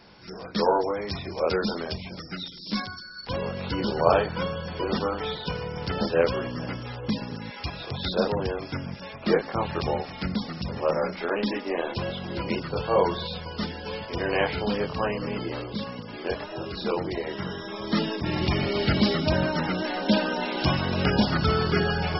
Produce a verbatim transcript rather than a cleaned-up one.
a doorway to other dimensions, a key to life, universe, and everything. So settle in, get comfortable, and let our journey begin as we meet the hosts, internationally acclaimed mediums, Nick and Sylvie Avery.